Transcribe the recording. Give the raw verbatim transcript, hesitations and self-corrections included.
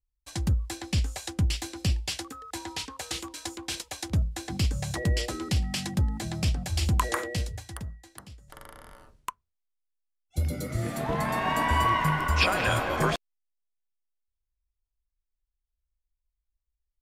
China.